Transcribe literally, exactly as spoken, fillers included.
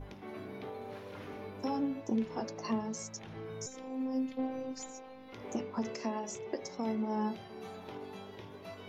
von dem Podcast Soul Mind Waves, der Podcast für Träumer